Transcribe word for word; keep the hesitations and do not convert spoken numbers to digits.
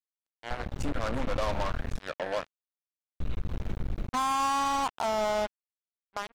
经常用得到吗？还是偶尔？它呃，蛮